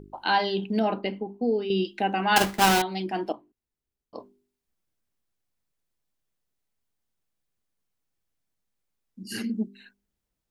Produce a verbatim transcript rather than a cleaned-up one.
al norte, Jujuy, Catamarca, me encantó.